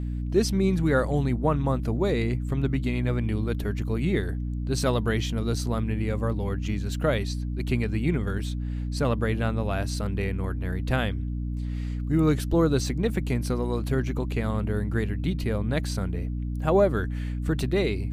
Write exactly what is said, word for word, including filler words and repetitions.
This means we are only one month away from the beginning of a new liturgical year, the celebration of the solemnity of our Lord Jesus Christ, the King of the universe, celebrated on the last Sunday in Ordinary Time. We will explore the significance of the liturgical calendar in greater detail next Sunday. However, for today,